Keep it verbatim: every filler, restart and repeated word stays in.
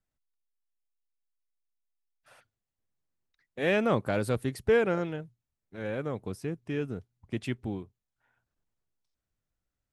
É, não, cara, eu só fica esperando, né? É, não, com certeza. Porque, tipo,